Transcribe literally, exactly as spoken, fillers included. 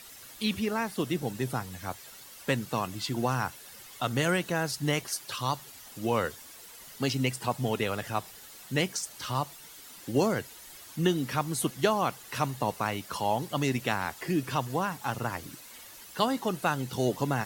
อี พี ล่าสุดที่ผมได้ฟังนะครับเป็นตอนที่ชื่อว่า America's Next Top Word ไม่ใช่ Next Top Model นะครับ Next Top Word หนึ่งคำสุดยอดคำต่อไปของอเมริกาคือคำว่าอะไรเขาให้คนฟังโทรเข้ามา